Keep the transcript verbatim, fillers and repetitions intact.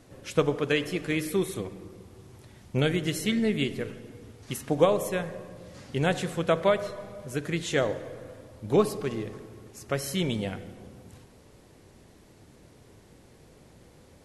чтобы подойти к Иисусу, но, видя сильный ветер, испугался и, начав утопать, закричал: «Господи, спаси меня!»